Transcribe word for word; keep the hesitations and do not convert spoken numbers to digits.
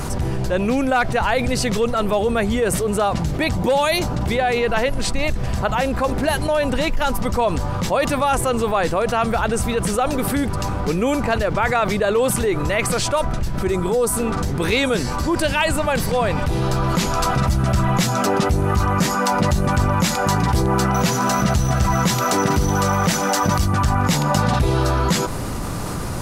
Denn nun lag der eigentliche Grund an, warum er hier ist. Unser Big Boy, wie er hier da hinten steht, hat einen komplett neuen Drehkranz bekommen. Heute war es dann soweit. Heute haben wir alles wieder zusammengefügt und nun kann der Bagger wieder loslegen. Nächster Stopp für den großen Bremen. Gute Reise, mein Freund!